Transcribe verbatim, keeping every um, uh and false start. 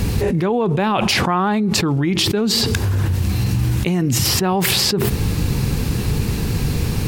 go about trying to reach those in self-sufficient